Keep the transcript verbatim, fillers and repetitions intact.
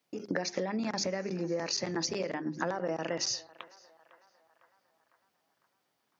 Gaztelaniaz erabili behar zen hasieran, halabeharrez.